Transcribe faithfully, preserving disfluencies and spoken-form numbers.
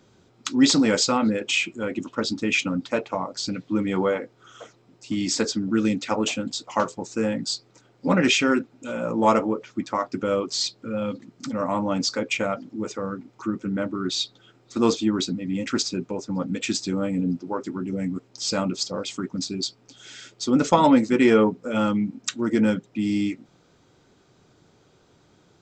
recently I saw Mitch uh, give a presentation on TED Talks, and it blew me away. He said some really intelligent, heartful things. I wanted to share uh, a lot of what we talked about uh, in our online Skype chat with our group and members, for those viewers that may be interested both in what Mitch is doing and in the work that we're doing with Sound of Stars frequencies. So in the following video, um, we're going to be